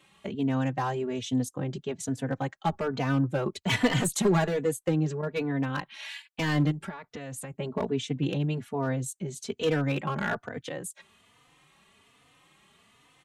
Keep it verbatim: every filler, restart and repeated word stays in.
you know, an evaluation is going to give some sort of like up or down vote as to whether this thing is working or not. And in practice, I think what we should be aiming for is, is to iterate on our approaches.